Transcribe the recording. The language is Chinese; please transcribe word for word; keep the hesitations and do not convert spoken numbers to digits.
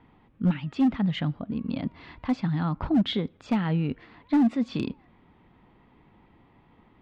买进他的生活里面，他想要控制、驾驭，让自己